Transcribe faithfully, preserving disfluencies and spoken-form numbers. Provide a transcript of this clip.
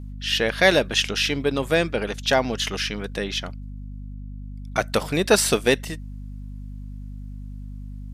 שהחלה ב-שלושים בנובמבר אלף תשע מאות שלושים ותשע. התוכנית הסובייטית